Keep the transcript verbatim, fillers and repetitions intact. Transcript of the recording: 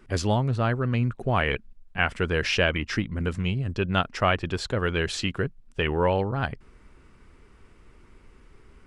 As long as I remained quiet, after their shabby treatment of me, and did not try to discover their secret, they were all right.